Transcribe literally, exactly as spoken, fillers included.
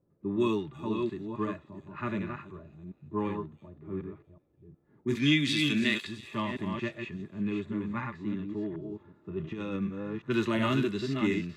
The world holds its breath after having evaporated, broiled by COVID. With news as the next sharp injection, and there is no vaccine at all for the germ that has lain under the skin